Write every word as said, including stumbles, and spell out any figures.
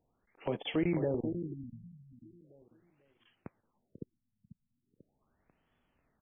For three days.